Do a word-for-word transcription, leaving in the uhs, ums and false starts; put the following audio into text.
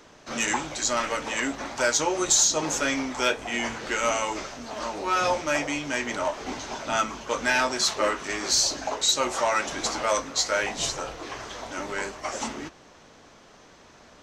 new, design about new, there's always something that you go, oh, well, maybe, maybe not. Um, but now this boat is so far into its development stage that, you know, we're